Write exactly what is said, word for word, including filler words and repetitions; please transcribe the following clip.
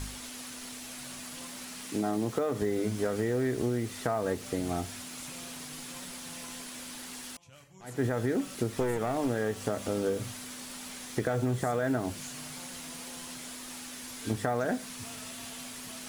Não, nunca vi. Já vi os chalé que tem lá. Mas tu já viu? Tu foi lá onde é chalé? Ficaste num chalé não? Num chalé?